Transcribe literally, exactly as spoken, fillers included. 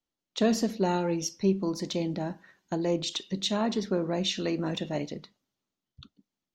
Joseph Lowery's People's Agenda alleged the charges were racially motivated.